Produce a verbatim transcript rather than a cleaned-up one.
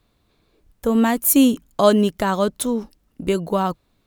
tomati ɔ́ ni karotu be gwa